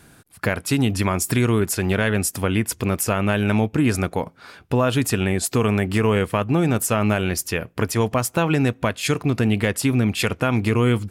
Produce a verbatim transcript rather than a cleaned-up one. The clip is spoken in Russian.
В картине демонстрируется неравенство лиц по национальному признаку. Положительные стороны героев одной национальности противопоставлены подчеркнуто негативным чертам героев